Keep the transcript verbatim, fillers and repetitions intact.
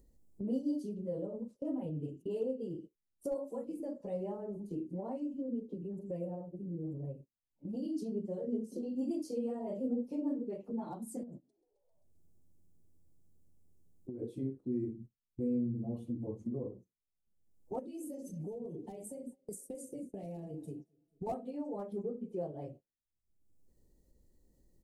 మీ జీవితంలో ముఖ్యమైనది ఏది? So what is the priority? Why you need to give priority in your life? మీ జీవితంలో ఇది చేయాలని ముఖ్యమంత్రి పెట్టుకున్న అంశం. To achieve the main most important goal. What is this goal? I said a specific priority. What do you want to do with your life?